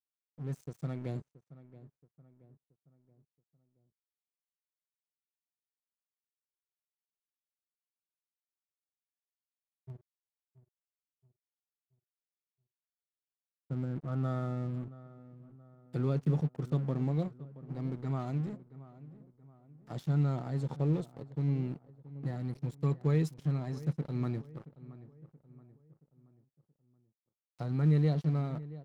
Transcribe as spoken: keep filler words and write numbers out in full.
لسه السنة الجاية. تمام. أنا دلوقتي باخد كورسات برمجة جنب الجامعة عندي، عشان أنا عايز أخلص أكون يعني في مستوى كويس، عشان أنا عايز أسافر ألمانيا بصراحة. ألمانيا ليه؟ عشان أنا